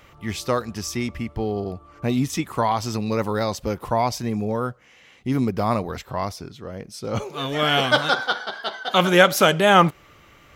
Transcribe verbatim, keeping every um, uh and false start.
you're starting to see people, you see crosses and whatever else, but a cross anymore, even Madonna wears crosses, right? So, oh wow, of the upside down.